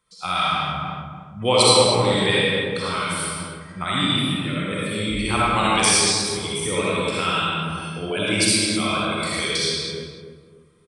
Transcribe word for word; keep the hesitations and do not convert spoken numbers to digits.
um, was probably a bit kind of naive. You know, if you, if you haven't run a business before, you feel like you can, or at least you feel like you could